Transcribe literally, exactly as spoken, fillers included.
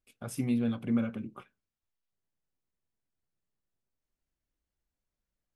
así mismo en la primera película.